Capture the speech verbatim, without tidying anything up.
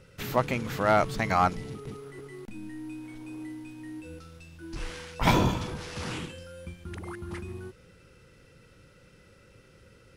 Fucking fraps. Hang on.